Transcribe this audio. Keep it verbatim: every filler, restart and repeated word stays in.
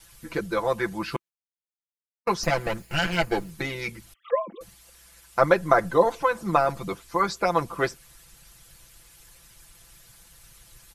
quête de rendez-vous. Show Simon, I have a big... I met my girlfriend's mom for the first time on Christmas.